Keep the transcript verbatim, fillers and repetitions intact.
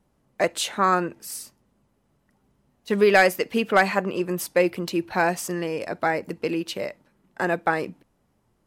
a chance to realise that people I hadn't even spoken to personally about the Billy chip and about